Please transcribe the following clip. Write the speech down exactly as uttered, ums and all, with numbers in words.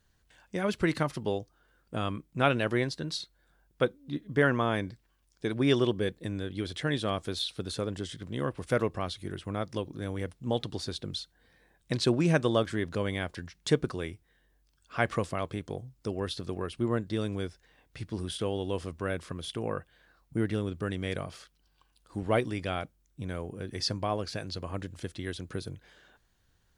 Yeah, I was pretty comfortable. Um, not in every instance, but bear in mind that we a little bit in the U S Attorney's Office for the Southern District of New York, we're federal prosecutors. We're not local. You know, we have multiple systems. And so we had the luxury of going after typically high-profile people, the worst of the worst. We weren't dealing with people who stole a loaf of bread from a store. We were dealing with Bernie Madoff, who rightly got, you know, a, a symbolic sentence of one hundred fifty years in prison.